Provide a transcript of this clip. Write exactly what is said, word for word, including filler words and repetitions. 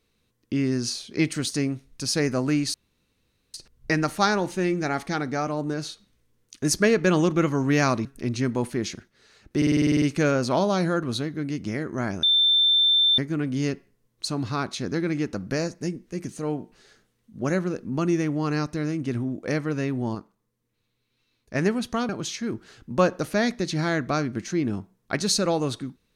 is interesting, to say the least. And the final thing that I've kind of got on this, this may have been a little bit of a reality in Jimbo Fisher, because all I heard was they're going to get Garrett Riley. They're going to get some hot shit. They're going to get the best. They they could throw whatever money they want out there. They can get whoever they want. And there was probably that was true. But the fact that you hired Bobby Petrino, I just said all those